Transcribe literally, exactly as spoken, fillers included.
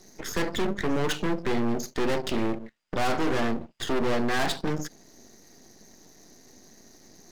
accepting promotional payments directly rather than through their national